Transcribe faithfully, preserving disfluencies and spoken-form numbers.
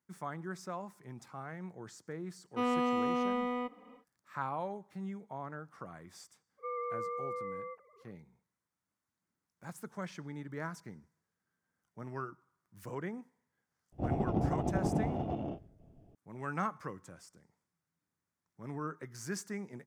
you find yourself in time or space or situation, how can you honor Christ as ultimate king? That's the question we need to be asking. When we're voting, when we're protesting, when we're not protesting, when we're existing in